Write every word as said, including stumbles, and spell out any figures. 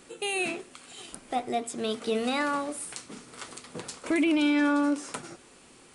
But let's make your nails. Pretty nails.